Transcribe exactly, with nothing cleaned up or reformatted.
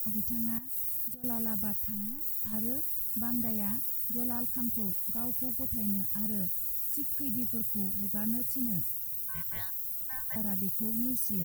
बिथाङा जलालाबाद थाङो आरो बांदाया जलाल खानखौ गावखौ गथायनो आरो सिख खैदीफोरखौ हगारनो थिनो। बेखौ नेवसियो।